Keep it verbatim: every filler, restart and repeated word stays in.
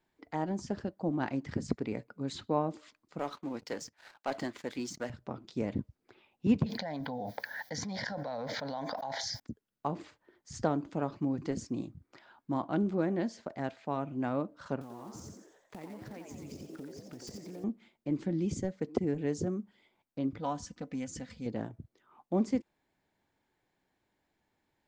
ernstige komme uitgespreek oor swaar vragmotors wat in Verriesweg parkeer. Hierdie klein dorp is nie gebou vir lang afst afstand vragmotors nie, maar inwoners ervaar nou geraas, veiligheidsrisiko's, besoedeling en verliese vir toerisme en plaaslike besighede. Ons het